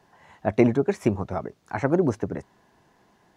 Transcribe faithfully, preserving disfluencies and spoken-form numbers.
টেলিটকের সিম হতে হবে। আশা করি বুঝতে পেরেছি।